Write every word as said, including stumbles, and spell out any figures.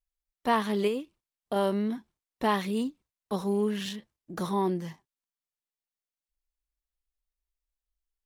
Parler, homme, Paris, rouge, grande.